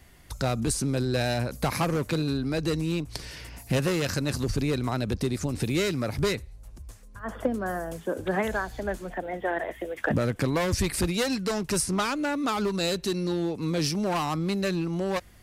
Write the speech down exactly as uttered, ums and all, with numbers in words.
باسم التحرك المدني هذايا. خلينا ناخذوا فريال معنا بالتليفون. فريال مرحبا. عسلامة زهير، عسلامة المستمعين جوهر اف ام الكل. بارك الله فيك فريال. دونك سمعنا معلومات انه مجموعة من المو